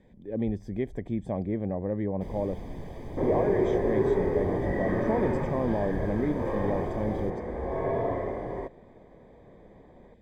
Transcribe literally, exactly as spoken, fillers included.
I mean, it's the gift that keeps on giving, or whatever you want to call it. The Irish racing regulatory body is thrown into turmoil, and I'm reading from the Irish Times.